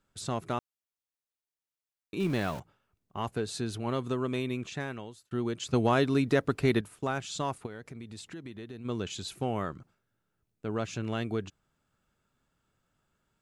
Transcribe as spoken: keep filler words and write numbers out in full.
Microsoft email. Office is one of the remaining channels through which the widely deprecated Flash software can be distributed in malicious form. The Russian language